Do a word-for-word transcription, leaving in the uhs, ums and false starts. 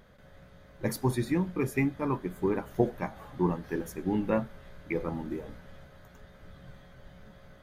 La exposición presenta lo que fuera Foca durante la Segunda Guerra Mundial.